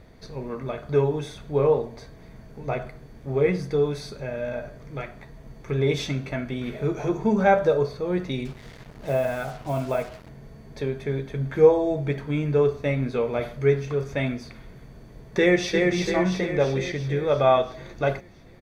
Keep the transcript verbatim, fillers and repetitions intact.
or like those world, like where's those uh, like relation can be, who who, who have the authority uh, on like to, to, to go between those things or like bridge those things. There should be something that we should do about like